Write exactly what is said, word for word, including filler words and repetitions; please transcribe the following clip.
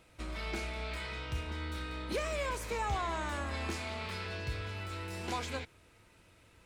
Я не успела. Можно